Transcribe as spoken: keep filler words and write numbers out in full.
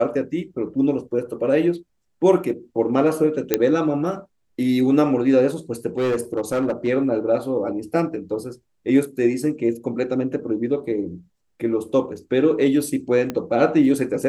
a ti, pero tú no los puedes topar a ellos, porque por mala suerte te ve la mamá y una mordida de esos pues te puede destrozar la pierna, el brazo al instante. Entonces ellos te dicen que es completamente prohibido que, que los topes, pero ellos sí pueden toparte y ellos se te acercan